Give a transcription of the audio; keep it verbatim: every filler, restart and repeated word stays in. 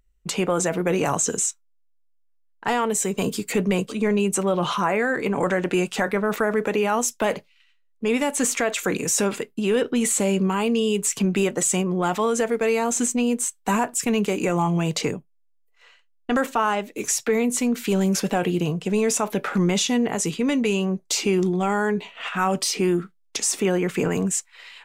table as everybody else's. I honestly think you could make your needs a little higher in order to be a caregiver for everybody else, but maybe that's a stretch for you. So if you at least say my needs can be at the same level as everybody else's needs, that's going to get you a long way too. Number five, experiencing feelings without eating, giving yourself the permission as a human being to learn how to just feel your feelings.